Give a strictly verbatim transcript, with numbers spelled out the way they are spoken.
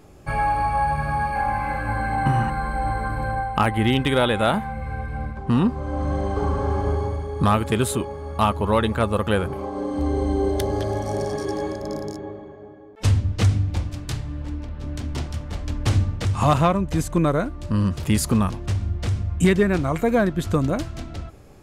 ఆ గిరి ఇంటికి రాలేదా? నాకు తెలుసు ఆ కుర్రాడు ఇంకా దొరకలేదని. ఆహారం తీసుకున్నారా? తీసుకున్నాను. ఏదైనా నలతగా అనిపిస్తోందా?